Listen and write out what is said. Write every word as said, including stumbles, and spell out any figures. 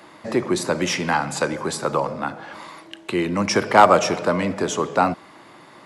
Questa vicinanza di questa donna, che non cercava certamente soltanto